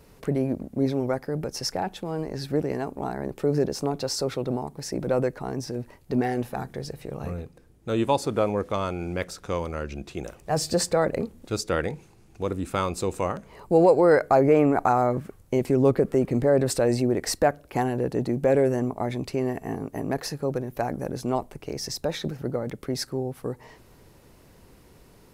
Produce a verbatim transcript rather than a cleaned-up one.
pretty reasonable record, but Saskatchewan is really an outlier, and it proves that it's not just social democracy, but other kinds of demand factors, if you like. Right. Now, you've also done work on Mexico and Argentina. That's just starting. Just starting. What have you found so far? Well, what we're, again, uh, if you look at the comparative studies, you would expect Canada to do better than Argentina and, and Mexico, but in fact that is not the case, especially with regard to preschool for